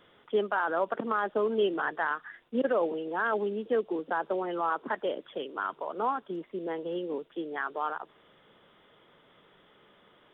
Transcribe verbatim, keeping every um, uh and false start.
ကျင်းပတော့ပထမဆုံးနေ့မှာဒါမြို့တော်ဝင်ကဝန်ကြီးချုပ်ကိုစားသဝင်လွှာဖတ်တဲ့အချိန်မှာပေါ့နော်ဒီစီမံကိန်းကိုကြီးညာသွားတာ